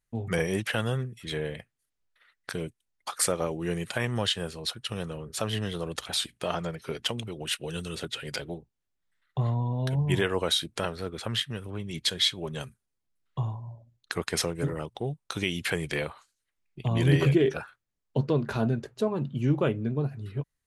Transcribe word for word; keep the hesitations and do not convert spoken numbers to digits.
어, 네, 일 편은 이제 그 박사가 우연히 타임머신에서 설정해 놓은 삼십 년 전으로 갈 수 있다 하는 그 천구백오십오 년으로 설정이 되고 그 아, 미래로 갈 수 있다 하면서 그 삼십 년 후인 이천십오 년 아, 그렇게 그, 설계를 하고 그게 이 편이 돼요. 이 아, 근데 미래 그게 이야기가. 어떤 가는 특정한 이유가 있는 건 아니에요?